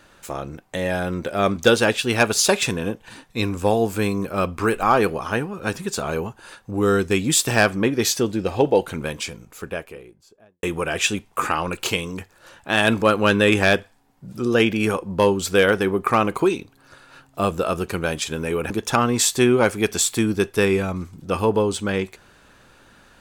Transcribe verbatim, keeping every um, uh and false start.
fun, and um, does actually have a section in it involving uh, Britt, Iowa. Iowa? I think it's Iowa, where they used to have, maybe they still do the hobo convention for decades. They would actually crown a king, and when they had lady hobos there, they would crown a queen of the of the convention, and they would have Gatani stew. I forget the stew that they um, the hobos make.